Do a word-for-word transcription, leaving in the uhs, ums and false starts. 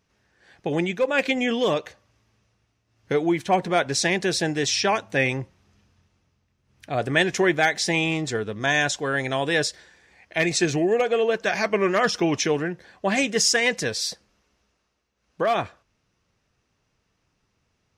But when you go back and you look, we've talked about DeSantis and this shot thing, uh, the mandatory vaccines or the mask wearing and all this. And he says, well, we're not going to let that happen on our school children. Well, hey, DeSantis, bruh,